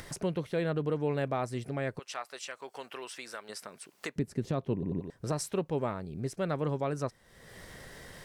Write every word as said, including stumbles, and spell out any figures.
Aspoň to chtěli na dobrovolné bázi, že to mají jako částečně jako kontrolu svých zaměstnanců. Typicky třeba to zastropování. My jsme navrhovali za